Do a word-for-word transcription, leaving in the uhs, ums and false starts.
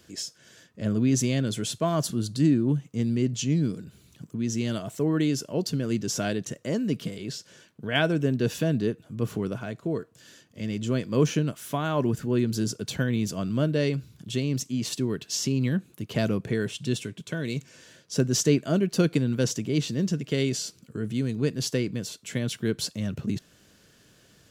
and Louisiana's response was due in mid-June. Louisiana authorities ultimately decided to end the case rather than defend it before the High Court. In a joint motion filed with Williams's attorneys on Monday, James E. Stewart Senior, the Caddo Parish District Attorney, said the state undertook an investigation into the case, reviewing witness statements, transcripts, and police.